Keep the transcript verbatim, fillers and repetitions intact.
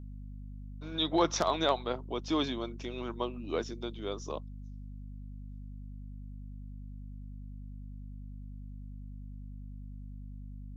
你给我讲讲呗，我就喜欢听什么恶心的角色。